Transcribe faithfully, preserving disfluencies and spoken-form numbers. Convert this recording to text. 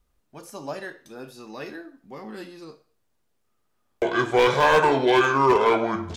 What's the lighter? There's a lighter? Why would I use a... If I had a lighter, I would